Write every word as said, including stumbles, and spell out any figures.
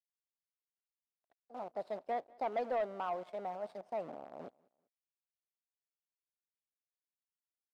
อ๋อแต่ฉันก็จะไม่โดนเมาใช่ไหมว่าฉันใส่น้อย